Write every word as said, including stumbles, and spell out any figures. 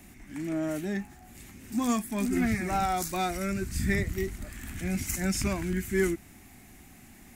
Nah, they motherfuckers Man. slide by undetected and, and something you feel